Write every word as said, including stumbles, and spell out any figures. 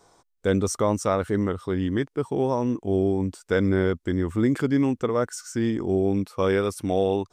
dann das Ganze eigentlich immer ein bisschen mitbekommen habe. Und dann äh, bin ich auf LinkedIn unterwegs gewesen und habe jedes Mal